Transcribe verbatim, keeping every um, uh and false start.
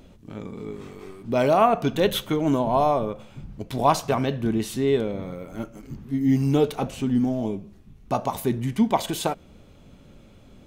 euh, bah là, peut-être qu'on aura, euh, on pourra se permettre de laisser euh, une note absolument euh, pas parfaite du tout, parce que ça...